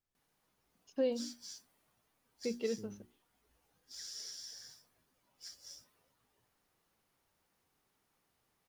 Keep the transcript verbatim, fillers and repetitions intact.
Sí, ¿qué quieres hacer? Sí.